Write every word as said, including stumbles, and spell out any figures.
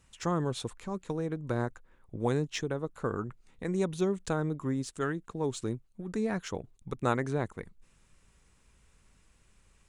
Astronomers have calculated back when it should have occurred, and the observed time agrees very closely with the actual, but not exactly.